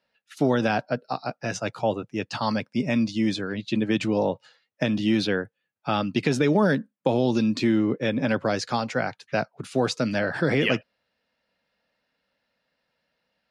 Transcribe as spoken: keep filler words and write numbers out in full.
for that, uh, as I called it, the atomic, the end user, each individual end user, um, because they weren't beholden to an enterprise contract that would force them there, right? Yeah. Like